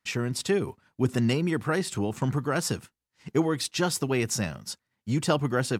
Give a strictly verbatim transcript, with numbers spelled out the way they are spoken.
insurance too, with the Name Your Price tool from Progressive. It works just the way it sounds. You tell Progressive